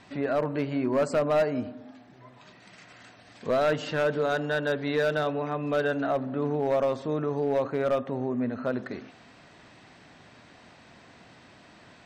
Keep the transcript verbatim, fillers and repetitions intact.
في أرضه وسمائه وأشهد أن نبينا محمدا عبده ورسوله وخيرته من خلقه